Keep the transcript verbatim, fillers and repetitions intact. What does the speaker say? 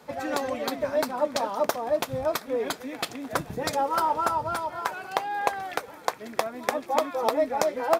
Venga, apa, apa, ese, ese. Venga, va, va, va, va. Venga, venga, venga, venga.